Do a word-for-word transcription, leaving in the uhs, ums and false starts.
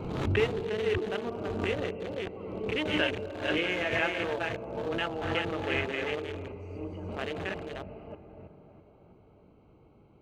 ¿Es acaso una mujer no puede tener muchas parejas?